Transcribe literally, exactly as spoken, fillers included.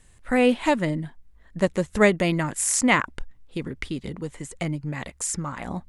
"Pray heaven that the thread may not snap," he repeated with his enigmatic smile.